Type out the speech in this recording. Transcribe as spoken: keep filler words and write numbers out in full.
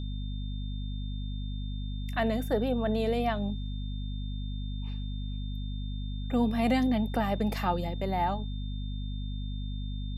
อ่านหนังสือพิมพ์วันนี้เลยยังรู้ไหมเรื่องนั้นกลายเป็นข่าวใหญ่ไปแล้ว